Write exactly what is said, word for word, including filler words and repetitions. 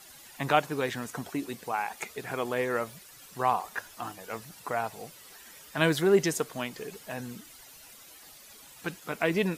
and got to the glacier and it was completely black. It had a layer of rock on it, of gravel. And I was really disappointed. And but but I didn't